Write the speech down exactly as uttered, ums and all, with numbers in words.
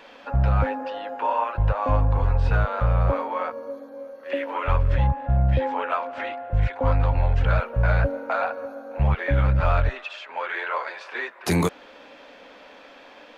Dai ti porta con sé, ouais. Vivo la vie, vivo la vie, vie quando mon frère, eh, eh. Morirò da rich, morirò in street. Tengo